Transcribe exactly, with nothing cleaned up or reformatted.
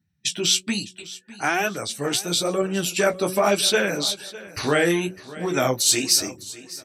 is to speak. And as First Thessalonians chapter five says, pray without ceasing.